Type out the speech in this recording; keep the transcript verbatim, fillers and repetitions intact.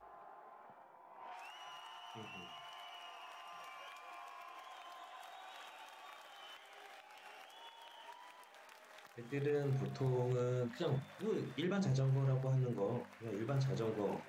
Mm-hmm. 애들은 보통은 그냥 그 일반 자전거라고 하는 거, 그냥 일반 자전거